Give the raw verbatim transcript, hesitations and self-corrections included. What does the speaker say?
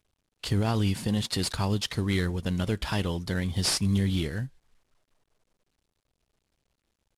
Kiraly finished his college career with another title during his senior year.